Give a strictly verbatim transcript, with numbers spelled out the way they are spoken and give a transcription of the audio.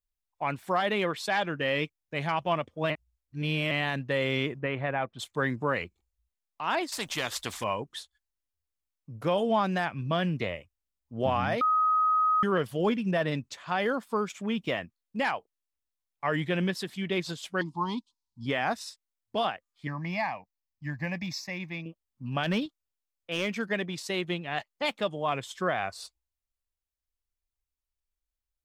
On Friday or Saturday, they hop on a plane and they, they head out to spring break. I suggest to folks, go on that Monday. Why? Mm-hmm. You're avoiding that entire first weekend. Now, are you going to miss a few days of spring break? Yes, but hear me out. You're going to be saving money and you're going to be saving a heck of a lot of stress